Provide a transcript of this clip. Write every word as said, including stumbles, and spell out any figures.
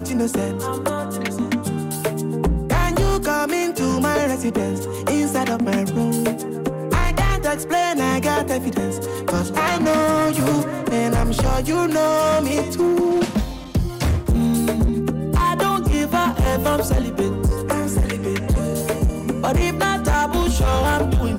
innocent. I'm not innocent. Can you come into my residence, inside of my room? I can't explain, I got evidence, cause I know you, and I'm sure you know me too. mm. I don't give a F, I'm celibate. I'm celibate. But if not taboo, sure I'm doing